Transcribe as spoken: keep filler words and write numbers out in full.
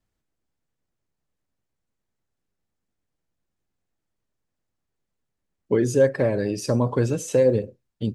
Pois é, cara, isso é uma coisa séria.